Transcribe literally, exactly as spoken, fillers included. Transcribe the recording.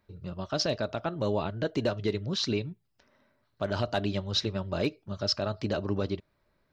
Ya, maka saya katakan bahwa Anda tidak menjadi Muslim, padahal tadinya Muslim yang baik, maka sekarang tidak berubah jadi